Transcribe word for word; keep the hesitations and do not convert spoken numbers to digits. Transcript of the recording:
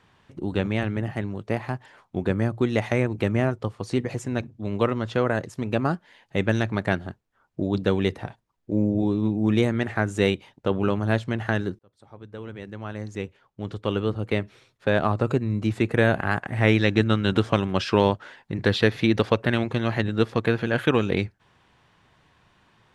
وجميع المنح المتاحة وجميع كل حاجة وجميع التفاصيل، بحيث انك بمجرد ما تشاور على اسم الجامعة هيبان لك مكانها ودولتها و... وليها منحة ازاي. طب ولو ملهاش منحة، طب صحاب الدولة بيقدموا عليها ازاي ومتطلباتها كام. فأعتقد ان دي فكرة ع- هايلة جدا نضيفها للمشروع. انت شايف في اضافات تانية ممكن الواحد يضيفها كده في الاخر ولا ايه؟